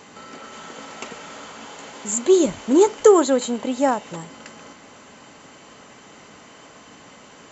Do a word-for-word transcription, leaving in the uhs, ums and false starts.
сбер мне тоже очень приятно